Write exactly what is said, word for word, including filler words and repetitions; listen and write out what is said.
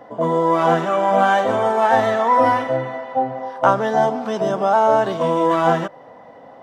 Oh, I, oh, I, oh, I, oh, I. I'm in love with your body. Oh, I,